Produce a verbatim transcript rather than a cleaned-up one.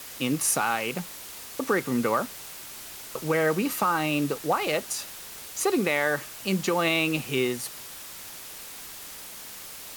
inside the break room door, where we find Wyatt sitting there enjoying his